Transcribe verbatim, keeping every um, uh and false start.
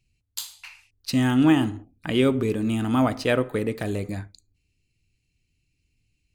Ceng angwen aye obedo nino ma wacito kwede ka lega.